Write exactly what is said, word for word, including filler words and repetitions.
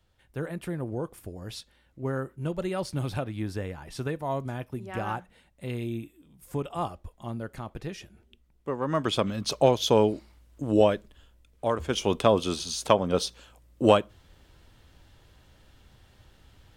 they're entering a workforce where nobody else knows how to use A I. So they've automatically yeah. got a foot up on their competition. But remember something, it's also what artificial intelligence is telling us what